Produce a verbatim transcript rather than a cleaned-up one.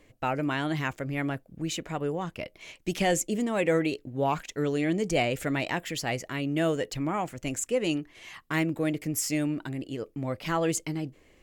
about a mile and a half from here. I'm like, we should probably walk it. Because even though I'd already walked earlier in the day for my exercise, I know that tomorrow for Thanksgiving, I'm going to consume, I'm going to eat more calories. And I